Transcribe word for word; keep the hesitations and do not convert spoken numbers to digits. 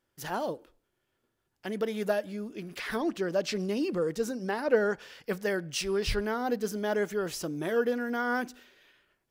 needs help. Anybody that you encounter, that's your neighbor. It doesn't matter if they're Jewish or not. It doesn't matter if you're a Samaritan or not.